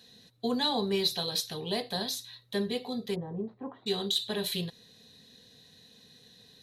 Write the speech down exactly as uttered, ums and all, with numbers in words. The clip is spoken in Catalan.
Una o més de les tauletes també contenen instruccions per afinar.